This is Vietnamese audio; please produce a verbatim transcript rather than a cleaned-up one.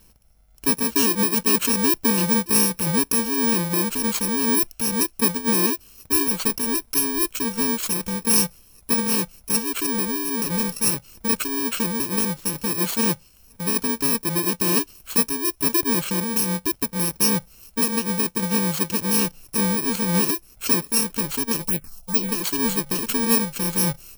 Thưa quý vị, Bộ Y tế cho biết từ ngày hôm qua, cả nước có hai nghìn bốn trăm sáu mươi mốt ca mắc Covid mới. Đây là số ca mắc cao nhất trong hơn sáu tháng qua. Cùng ngày, có hai trăm bốn mươi lăm bệnh nhân khỏi, một trăm lẻ chín bệnh nhân phải thở oxy. Với thông tin của Bộ Y tế, số ca mắc Covid mười chín đang tiếp tục đà tăng. Nhận định về tình hình dịch hiện nay, ông Nguyễn Duy Nghĩa, trưởng khoa kiểm soát bệnh tật, Viện Vệ sinh Dịch tễ Trung ương cho rằng